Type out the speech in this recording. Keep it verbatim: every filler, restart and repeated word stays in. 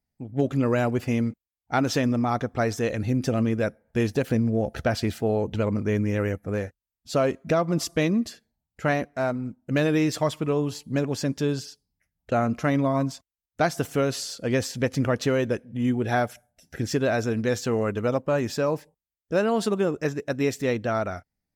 walking around with him, understanding the marketplace there, and him telling me that there's definitely more capacity for development there in the area for there. So government spend, tra- um, amenities, hospitals, medical centres, um, train lines. That's the first, I guess, vetting criteria that you would have to consider as an investor or a developer yourself. But then also look at, at the S D A data.